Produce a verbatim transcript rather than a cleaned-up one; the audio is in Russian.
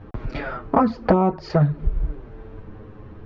остаться